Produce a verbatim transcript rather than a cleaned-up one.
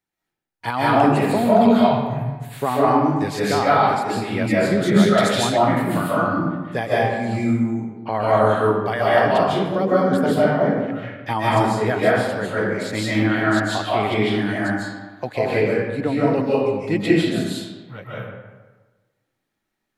Alan gets a phone call from this guy. He has a user. I just want to confirm that you are her biological brother. Is that right? Alan says, yes, that's right. The same parents, Caucasian parents. Okay, but you don't look indigenous. Right.